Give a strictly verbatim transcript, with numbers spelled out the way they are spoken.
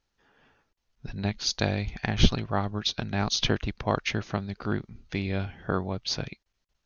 The next day, Ashley Roberts announced her departure from the group via her website.